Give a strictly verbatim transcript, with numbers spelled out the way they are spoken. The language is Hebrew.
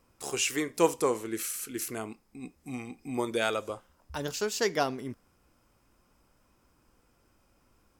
חושבים טוב טוב לפ, לפני המונדיאל הבא. אני חושב שגם אם